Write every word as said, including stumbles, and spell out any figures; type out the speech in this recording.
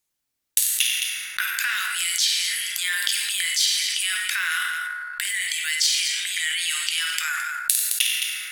Apar wiye acel nyaka ki mia acel ki apar bene alip acel mia aryo ki apar.